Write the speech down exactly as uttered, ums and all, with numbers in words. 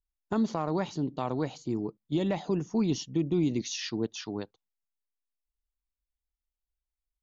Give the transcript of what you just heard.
Am terwiḥt n terwiḥt-iw, yal aḥulfu yesduduy deg-s cwiṭ cwiṭ.